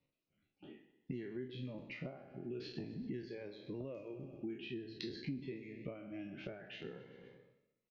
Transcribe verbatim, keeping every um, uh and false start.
The original track listing is as below, which is discontinued by manufacturer.